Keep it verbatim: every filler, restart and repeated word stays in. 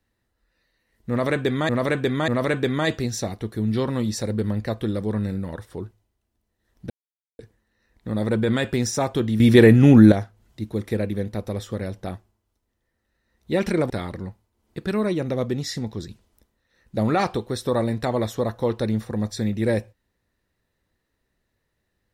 Non avrebbe mai, non avrebbe mai, non avrebbe mai pensato che un giorno gli sarebbe mancato il lavoro nel Norfolk. Non avrebbe mai pensato di vivere nulla di quel che era diventata la sua realtà. Gli altri lavoravano, e per ora gli andava benissimo così. Da un lato questo rallentava la sua raccolta di informazioni dirette.